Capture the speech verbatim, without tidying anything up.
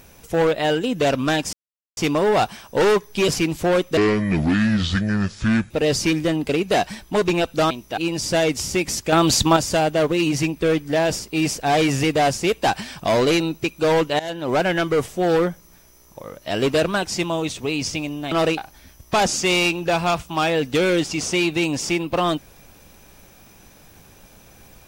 for a leader Maximo O'Kissin fourth raising in fifth Brazilian Crida. Moving up down inside six comes Masada, raising third last is Aizida Sita Olympic Gold, and runner number four or a leader Maximo is racing in nine. Passing the half mile, Jersey Savings in front.